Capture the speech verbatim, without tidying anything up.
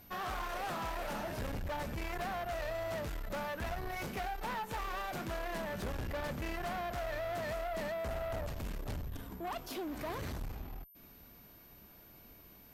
झुमका गिरा रे बरेली के बाजार में, झुमका गिरा रे। What झुमका?